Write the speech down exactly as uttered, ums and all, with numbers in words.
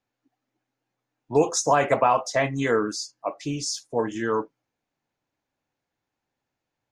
Looks like about ten years apiece for your